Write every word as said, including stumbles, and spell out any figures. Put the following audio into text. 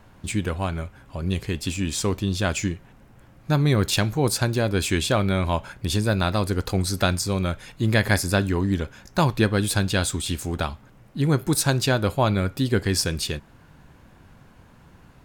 去的话呢，哦，你也可以继续收听下去。那没有强迫参加的学校呢，哦，你现在拿到这个通知单之后呢，应该开始在犹豫了，到底要不要去参加暑期辅导？因为不参加的话呢，第一个可以省钱，